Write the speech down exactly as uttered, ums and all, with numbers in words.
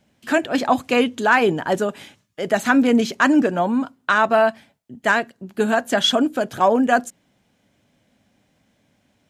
Ihr könnt euch auch Geld leihen. Also das haben wir nicht angenommen, aber da gehört es ja schon Vertrauen dazu.